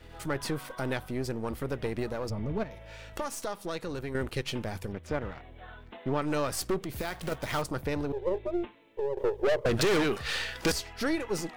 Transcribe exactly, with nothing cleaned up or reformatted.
for my two uh, nephews and one for the baby that was on the way. Plus stuff like a living room, kitchen, bathroom, et cetera. You want to know a spoopy fact about the house my family will open? I do. The street it was